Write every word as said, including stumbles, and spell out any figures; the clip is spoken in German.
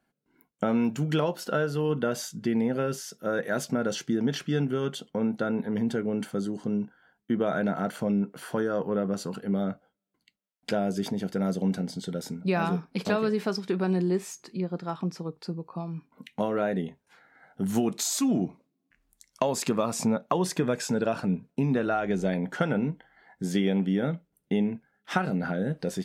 Ähm, du glaubst also, dass Daenerys äh, erstmal das Spiel mitspielen wird und dann im Hintergrund versuchen, über eine Art von Feuer oder was auch immer, klar, sich nicht auf der Nase rumtanzen zu lassen. Ja, also, ich glaube, okay. sie versucht über eine List ihre Drachen zurückzubekommen. Alrighty. Wozu ausgewachsene, ausgewachsene Drachen in der Lage sein können, sehen wir in Harrenhal, das sich